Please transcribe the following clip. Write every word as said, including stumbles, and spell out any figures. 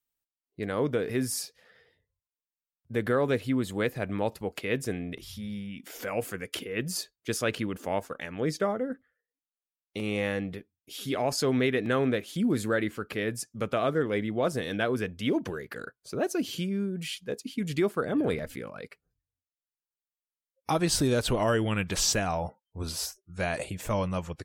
You know, the his the girl that he was with had multiple kids, and he fell for the kids just like he would fall for Emily's daughter. And he also made it known that he was ready for kids, but the other lady wasn't, and that was a deal breaker. So that's a huge that's a huge deal for Emily, I feel like. Obviously, that's what Ari wanted to sell, was that he fell in love with the